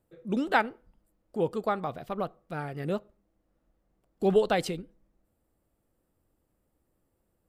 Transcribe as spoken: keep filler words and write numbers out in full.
đúng đắn của cơ quan bảo vệ pháp luật và nhà nước, của Bộ Tài chính.